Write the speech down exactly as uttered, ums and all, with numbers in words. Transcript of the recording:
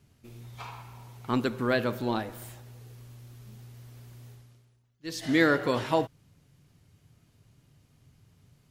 on the bread of life. This miracle helped